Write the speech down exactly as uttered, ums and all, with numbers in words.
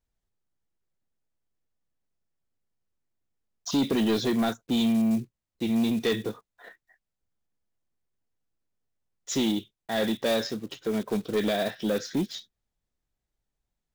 Sí, pero yo soy más team, team Nintendo. Sí, ahorita hace poquito me compré la, la Switch